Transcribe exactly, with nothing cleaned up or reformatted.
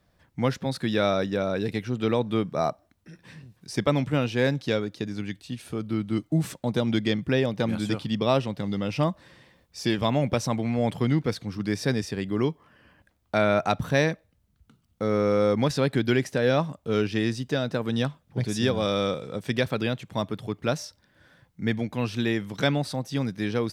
Moi, je pense qu'il y a, il y a, il y a quelque chose de l'ordre de... Bah, c'est pas non plus un G N qui a, qui a des objectifs de, de ouf en termes de gameplay, en termes de, d'équilibrage, en termes de machin. C'est vraiment, on passe un bon moment entre nous parce qu'on joue des scènes et c'est rigolo. Euh, après, euh, moi, c'est vrai que de l'extérieur, euh, j'ai hésité à intervenir pour Maxime. te dire euh, fais gaffe, Adrien, tu prends un peu trop de place. Mais bon, quand je l'ai vraiment senti, on était déjà au